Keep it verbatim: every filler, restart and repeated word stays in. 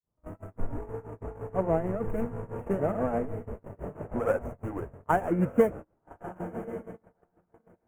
All right, okay. Sure. All right. Let's do it. I, you can't.